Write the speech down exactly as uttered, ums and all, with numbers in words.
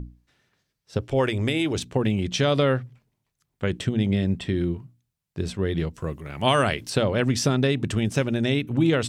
supporting me, we're supporting each other by tuning in to this radio program. All right, so every Sunday between seven and eight, we are